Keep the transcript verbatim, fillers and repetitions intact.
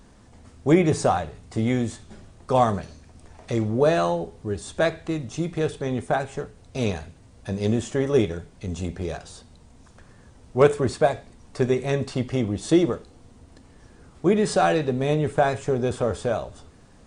We decided to use Garmin, a well-respected G P S manufacturer and an industry leader in G P S. With respect to the N T P receiver, we decided to manufacture this ourselves.